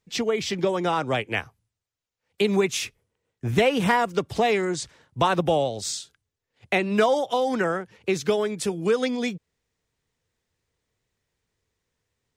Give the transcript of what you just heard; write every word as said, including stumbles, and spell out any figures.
situation going on right now in which they have the players by the balls, and no owner is going to willingly